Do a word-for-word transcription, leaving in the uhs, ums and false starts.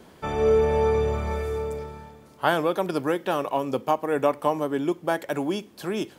Hi and welcome to the breakdown on the Papare dot com, where we look back at week three